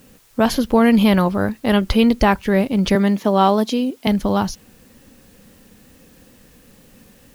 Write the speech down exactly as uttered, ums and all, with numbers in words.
Russ was born in Hanover and obtained a doctorate in German philology and philosophy.